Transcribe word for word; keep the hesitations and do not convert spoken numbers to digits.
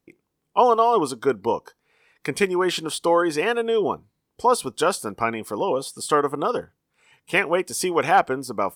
All in all, it was a good book. Continuation of stories and a new one. Plus, with Justin pining for Lois, the start of another. Can't wait to see what happens about